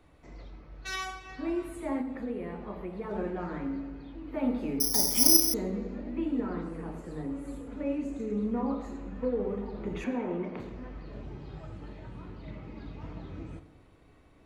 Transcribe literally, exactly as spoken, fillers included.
Please stand clear of the yellow line. Thank you. Attention, V-Line customers. Please do not board the train